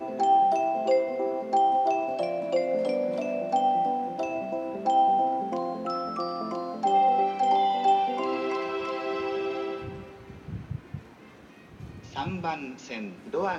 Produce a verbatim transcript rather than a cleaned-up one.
さんばん線ドア